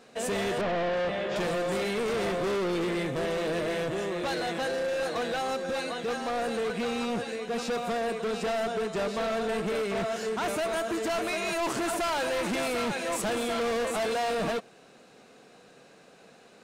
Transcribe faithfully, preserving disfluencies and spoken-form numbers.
से रोशनी हुई है बलगल उला बिकमाल ही कशफ दुजाब जमाल ही हसनत जमीउ खिसाल ही सल्लु अलैहि